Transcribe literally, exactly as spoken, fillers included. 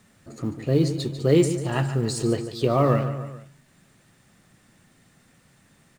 From place to place after his Lekyara.